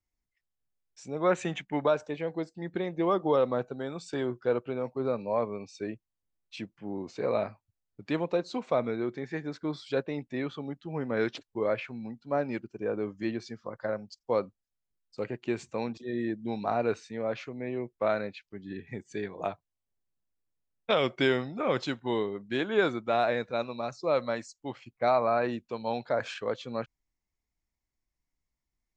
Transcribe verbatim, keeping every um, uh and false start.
Esse negócio assim, tipo, o basquete é uma coisa que me prendeu agora, mas também não sei, eu quero aprender uma coisa nova, não sei. Tipo, sei lá. Eu tenho vontade de surfar, mas eu tenho certeza que eu já tentei, eu sou muito ruim, mas eu, tipo, eu acho muito maneiro, tá ligado? Eu vejo assim e falo, cara, é muito foda. Só que a questão de do mar, assim, eu acho meio pá, né? Tipo, de, sei lá. Não, tem, não, tipo, beleza, dá entrar no mar suave, mas, pô, ficar lá e tomar um caixote, eu não acho.